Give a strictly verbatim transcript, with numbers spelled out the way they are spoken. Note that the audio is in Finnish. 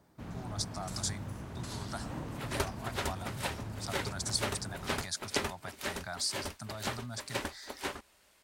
Kuulostaa tosi tutulta ja aika paljon sattuneesta syystä ne keskustelua opettajien kanssa ja sitten toisaalta myöskin